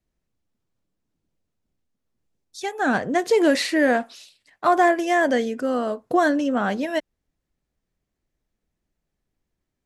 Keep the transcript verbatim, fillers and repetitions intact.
天呐，那这个是澳大利亚的一个惯例吗？因为